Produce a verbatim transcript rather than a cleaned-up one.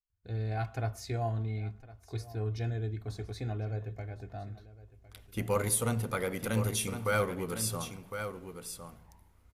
eh, attrazioni, questo genere di cose così non le avete pagate tanto. Tipo al ristorante pagavi trentacinque euro due persone.